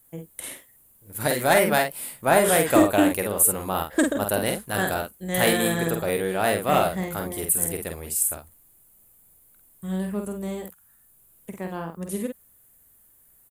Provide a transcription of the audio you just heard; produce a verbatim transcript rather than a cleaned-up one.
バイバイバイバイバイか分からんけど、そのまあまたね、なんかタイミングとかいろいろ合えば関係続けてもいいしさ。なるほどね。だから、まあ、自分